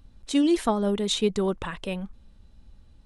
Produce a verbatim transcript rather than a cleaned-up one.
Julie followed as she adored packing.